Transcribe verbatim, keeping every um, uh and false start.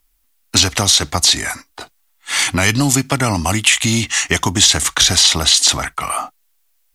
Zeptal se pacient. Najednou vypadal maličký, jako by se v křesle zcvrkl.